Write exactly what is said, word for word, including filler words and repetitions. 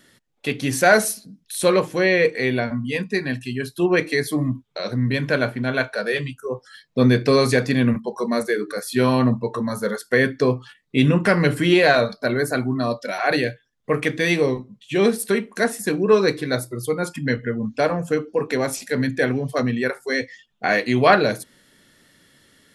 que quizás solo fue el ambiente en el que yo estuve, que es un ambiente a la final académico, donde todos ya tienen un poco más de educación, un poco más de respeto, y nunca me fui a tal vez alguna otra área, porque te digo, yo estoy casi seguro de que las personas que me preguntaron fue porque básicamente algún familiar fue ah, igual,